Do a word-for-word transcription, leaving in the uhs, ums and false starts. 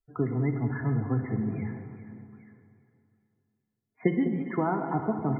que l'on est en train de retenir. Ces deux histoires apportent un